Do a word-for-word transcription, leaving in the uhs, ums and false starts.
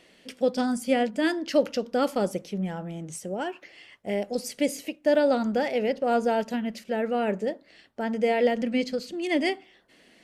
Potansiyelden çok çok daha fazla kimya mühendisi var. Ee, o spesifik dar alanda evet bazı alternatifler vardı. Ben de değerlendirmeye çalıştım. Yine de